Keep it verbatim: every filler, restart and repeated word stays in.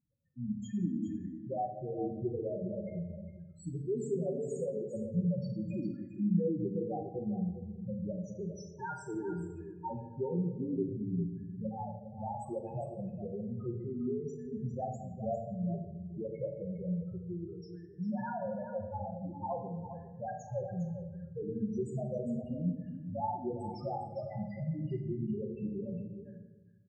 two that will give a lot of money. So the first thing I would say is that he mentioned the truth. He knows that they got the money against us. Absolutely. I don't agree with you that that's what kept them going for three years, because that's definitely what kept them going for three years. Now that I have the album, that's helping them. But when you just have that money, that will attract that continues to bring you up to the end.